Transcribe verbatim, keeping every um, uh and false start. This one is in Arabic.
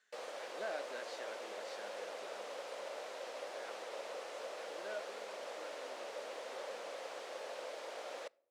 لا هذا الشيء غادي هادشي غادي غادي يعاون الصراحة، غيعاون الصراحة. لا